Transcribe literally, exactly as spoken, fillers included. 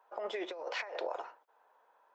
工具就太多了。